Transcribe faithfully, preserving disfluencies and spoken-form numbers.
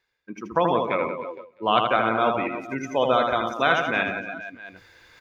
Enter promo code LOCKEDONMLB. It's Nutrafol dot com slash men.